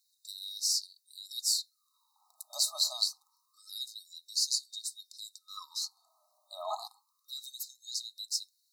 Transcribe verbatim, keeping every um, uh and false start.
it's this was his. I feel like this doesn't just represent the Bills at all. Even if he wasn't a big